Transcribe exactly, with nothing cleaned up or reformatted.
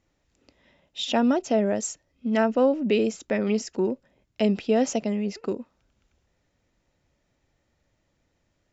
Shamah Terrace Naval Base Primary School and Peirce Secondary School